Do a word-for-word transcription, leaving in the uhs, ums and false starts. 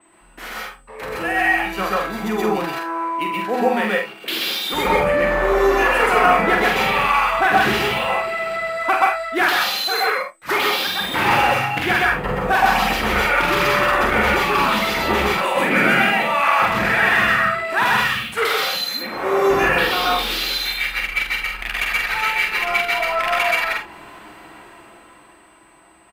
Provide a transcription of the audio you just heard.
非常に一本目